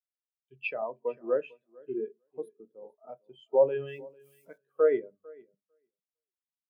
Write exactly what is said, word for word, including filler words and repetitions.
The child was rushed to the hospital after swallowing a crayon.